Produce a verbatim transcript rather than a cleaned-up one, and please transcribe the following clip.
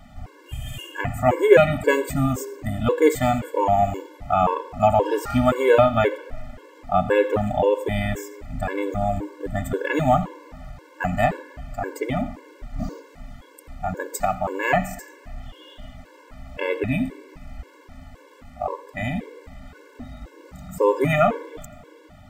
And from here you can choose the location from a uh, lot of lists given here, like uh, bedroom, office, dining room. You can choose anyone and then continue and then tap on next, agree. Okay, so here